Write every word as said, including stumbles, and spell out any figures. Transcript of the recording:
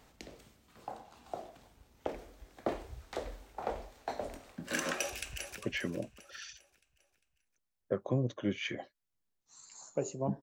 Почему? В таком вот ключе. Спасибо.